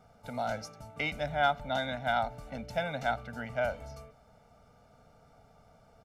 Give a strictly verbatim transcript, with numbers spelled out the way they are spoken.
optimized eight and a half, nine and a half, and ten and a half degree heads.